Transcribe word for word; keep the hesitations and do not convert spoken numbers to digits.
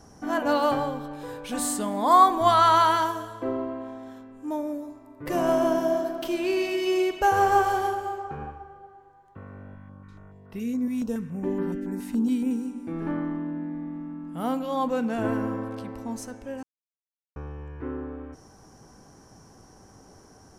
Alors je sens en moi mon cœur qui bat. Des nuits d'amour à plus finir, un grand bonheur qui prend sa place.